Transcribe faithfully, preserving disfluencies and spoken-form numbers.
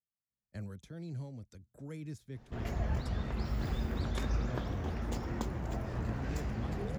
and returning home with the greatest victory of all time.